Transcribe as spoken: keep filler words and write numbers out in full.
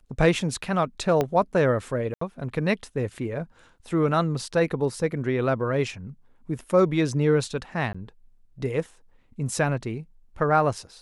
The patients cannot tell what they are afraid of and connect their fear through an unmistakable secondary elaboration with phobias nearest at hand: death, insanity, paralysis.